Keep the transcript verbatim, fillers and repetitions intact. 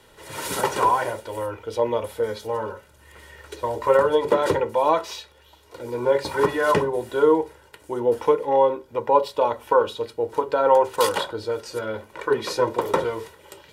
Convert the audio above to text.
That's how I have to learn, because I'm not a fast learner. So I'll put everything back in a box. And the next video we will do, we will put on the buttstock first. Let's we'll put that on first, because that's uh, pretty simple to do.